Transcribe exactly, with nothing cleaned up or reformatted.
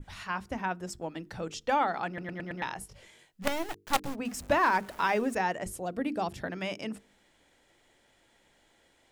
have to have this woman, Coach Dar, on your, your, your, your nest. Then a couple weeks back, I was at a celebrity golf tournament in